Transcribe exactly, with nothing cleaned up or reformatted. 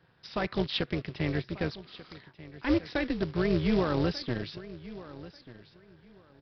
Cycled shipping containers because I'm excited to bring you, our listeners,